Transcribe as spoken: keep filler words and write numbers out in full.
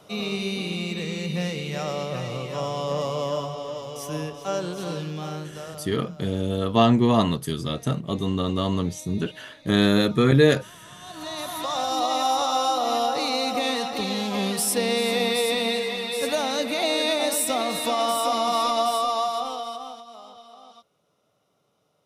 Ee, Van Gogh'u anlatıyor zaten. Adından da anlamışsındır. Ee, böyle